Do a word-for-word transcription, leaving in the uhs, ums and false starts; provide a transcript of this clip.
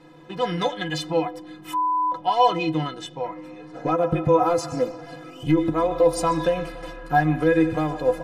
He done nothing in the sport. F all he done in the sport. A lot of people ask me, you proud of something? I'm very proud of